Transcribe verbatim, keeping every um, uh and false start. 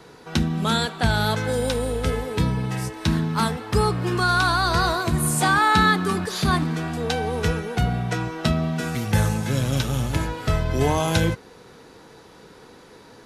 Matapos ang gugma sa dughan mo, binangga, why